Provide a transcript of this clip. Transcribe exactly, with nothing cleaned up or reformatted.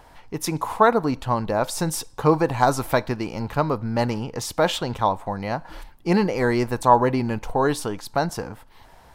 It's incredibly tone-deaf since COVID has affected the income of many, especially in California, in an area that's already notoriously expensive.